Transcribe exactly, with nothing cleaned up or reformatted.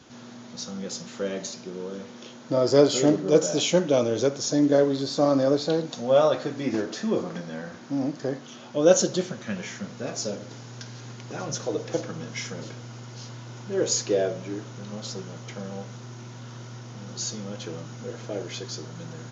So we got some frags to give away. No, is that a shrimp? That's bad. The shrimp down there. Is that the same guy we just saw on the other side? Well, it could be. There are two of them in there. Oh, okay. Oh, that's a different kind of shrimp. That's a. That one's called a peppermint shrimp. They're a scavenger. They're mostly nocturnal. I don't see much of them. There are five or six of them in there.